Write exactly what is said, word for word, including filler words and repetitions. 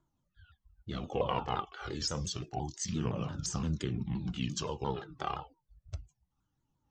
有個阿伯喺深水埗知樂蘭山徑唔見咗個銀包。